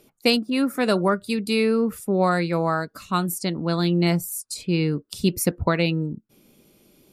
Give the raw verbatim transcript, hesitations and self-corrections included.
Thank you for the work you do, for your constant willingness to keep supporting